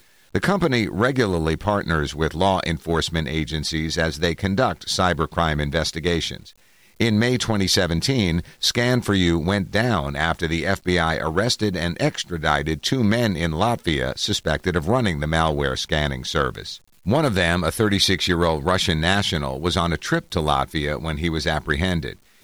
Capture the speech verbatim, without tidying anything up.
The company regularly partners with law enforcement agencies as they conduct cybercrime investigations. In May twenty seventeen, Scan for You went down after the F B I arrested and extradited two men in Latvia suspected of running the malware scanning service. One of them, a thirty-six-year-old Russian national, was on a trip to Latvia when he was apprehended.